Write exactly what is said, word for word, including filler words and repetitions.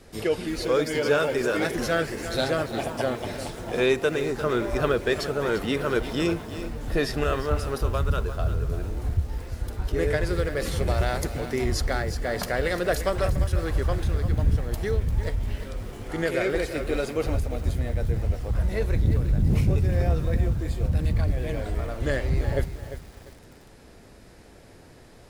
Όχι, στην Ξάνθη ήταν. Στην Ξάνθη, στην Ξάνθη. Ε, ήταν, είχαμε, είχαμε παίξει, είχαμε βγει, είχαμε πιει. Ξέρεις, ήμουν μέσα στο βάντερ να τεχάλω. Ναι, κανείς δεν τον έπαιξε σοβαρά ότι σκάει, σκάει, σκάει. Λέγαμε εντάξει, πάμε τώρα, πάμε στο ξενοδοχείο, πάμε στο ξενοδοχείο, πάμε στο ξενοδοχείο. Ε, την έβγαλε. Έβρεχε κιόλας, δεν μπορούσαμε να σταματήσουμε για κάτι τέτοιο. Έβρεχε κιόλας. Οπότε ας βραχείο πίσω. Ήταν καλυμμένο. Ναι.